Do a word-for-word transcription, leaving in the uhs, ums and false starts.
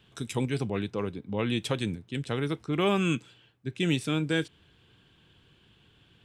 그 경주에서 멀리 떨어진 멀리 처진 느낌. 자 그래서 그런 느낌이 있었는데